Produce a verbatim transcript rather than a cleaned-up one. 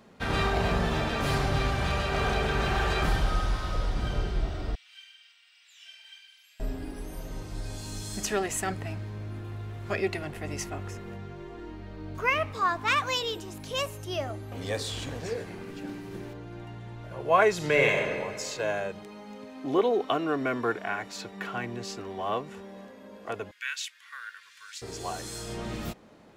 It's really something, what you're doing for these folks. Grandpa, that lady just kissed you. Yes, she did. A wise man once said, little unremembered acts of kindness and love are the best part of a person's life.